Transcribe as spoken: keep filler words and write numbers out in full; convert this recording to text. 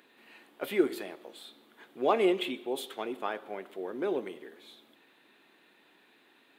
A few examples. One inch equals twenty-five point four millimeters.